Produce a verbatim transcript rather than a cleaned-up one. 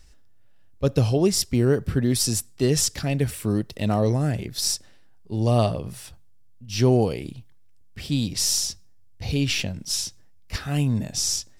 But the Holy Spirit produces this kind of fruit in our lives: love, joy, peace, patience, kindness,